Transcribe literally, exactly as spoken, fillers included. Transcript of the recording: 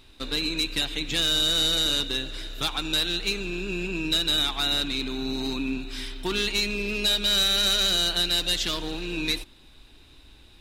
بينك حجاب فاعمل إننا عاملون قل إنما أنا بشر مثل